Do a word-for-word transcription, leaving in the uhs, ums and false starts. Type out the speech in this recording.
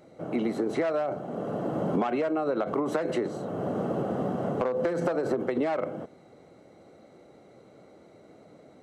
y licenciada Mariana de la Cruz Sánchez. Protesta desempeñar